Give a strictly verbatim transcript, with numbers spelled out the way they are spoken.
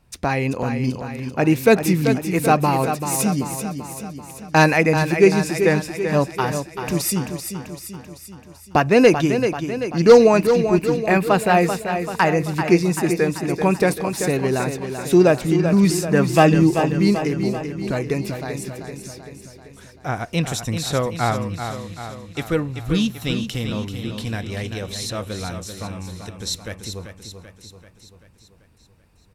spying on me. But effectively, it's about seeing. And identification systems help us to see. But then again, you don't want people to emphasize identification systems in the context of surveillance so that we lose the value of being able to identify citizens. Uh, interesting. So, um, if we're rethinking or looking at the idea of surveillance from the perspective of